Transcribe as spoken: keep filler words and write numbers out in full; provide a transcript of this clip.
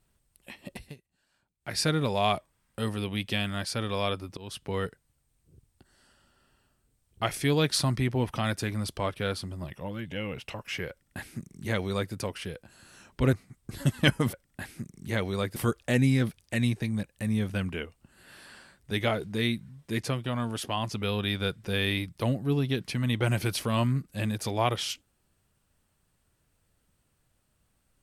I said it a lot over the weekend, and I said it a lot at the Dual Sport. I feel like some people have kind of taken this podcast and been like, all they do is talk shit. Yeah, we like to talk shit. But it, yeah, we like to, for any of anything that any of them do. They got they they took on a responsibility that they don't really get too many benefits from, and it's a lot of